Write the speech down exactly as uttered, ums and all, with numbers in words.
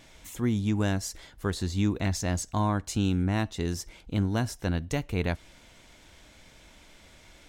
three U S versus U S S R team matches in less than a decade after